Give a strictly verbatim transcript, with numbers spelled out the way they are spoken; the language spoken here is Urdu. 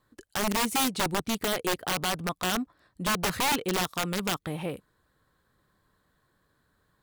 انگریزی جبوتی کا ایک آباد مقام جو دخیل علاقہ میں واقع ہے۔